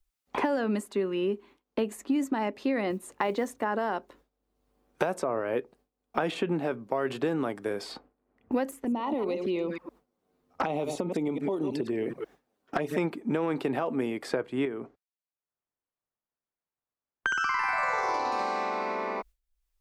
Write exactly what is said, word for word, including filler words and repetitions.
Hello, Mister Lee. Excuse my appearance. I just got up. That's all right. I shouldn't have barged in like this. What's the matter with you? I have something important to do. I think no one can help me except you.